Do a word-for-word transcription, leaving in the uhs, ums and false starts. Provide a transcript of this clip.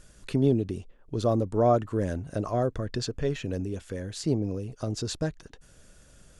Community was on the broad grin, and our participation in the affair seemingly unsuspected.